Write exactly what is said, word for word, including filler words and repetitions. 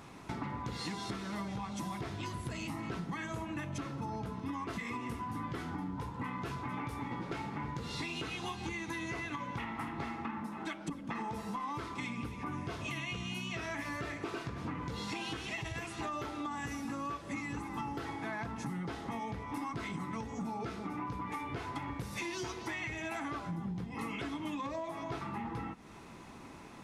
You better watch what you say around that triple monkey. He will give it all, the triple monkey. Yeah, yeah. He has no mind of his own, that triple monkey, you know. You better leave him alone.